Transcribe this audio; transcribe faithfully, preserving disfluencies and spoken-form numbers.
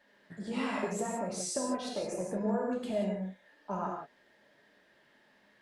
Yeah, exactly, so much space, like, the more we can, uh